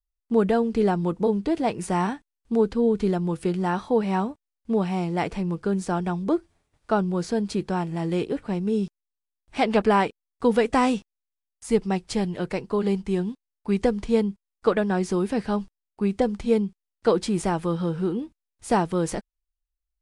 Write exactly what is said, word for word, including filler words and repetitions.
Mùa đông thì là một bông tuyết lạnh giá, mùa thu thì là một phiến lá khô héo, mùa hè lại thành một cơn gió nóng bức, còn mùa xuân chỉ toàn là lệ ướt khóe mi. Hẹn gặp lại, cô vẫy tay. Diệp Mạch Trần ở cạnh cô lên tiếng. Quý Tâm Thiên, cậu đang nói dối phải không? Quý Tâm Thiên, cậu chỉ giả vờ hờ hững, giả vờ sẽ